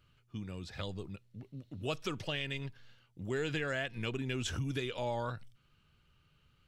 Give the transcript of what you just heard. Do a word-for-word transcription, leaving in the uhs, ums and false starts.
Who knows hell the, what they're planning, where they're at, and nobody knows who they are.